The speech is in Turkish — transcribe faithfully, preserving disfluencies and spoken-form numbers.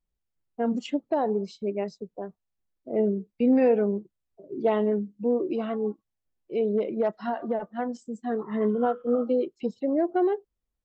Yani bu çok değerli bir şey gerçekten. Ee, bilmiyorum yani bu yani e, yapar, yapar mısın sen? Hani bunun hakkında bir fikrim yok ama